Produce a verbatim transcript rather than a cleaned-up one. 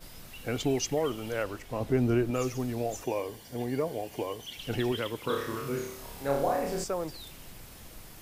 And it's a little smarter than the average pump in that it knows when you want flow and when you don't want flow. And here we have a pressure relief. Now, why is this so important?